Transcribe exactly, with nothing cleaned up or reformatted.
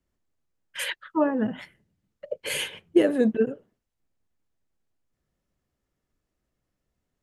Voilà, il y avait besoin